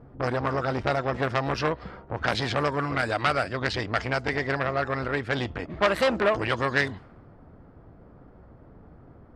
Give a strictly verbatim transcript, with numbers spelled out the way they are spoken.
podríamos localizar a cualquier famoso, pues casi solo con una llamada. Yo qué sé, imagínate que queremos hablar con el rey Felipe. Por ejemplo. Pues yo creo que...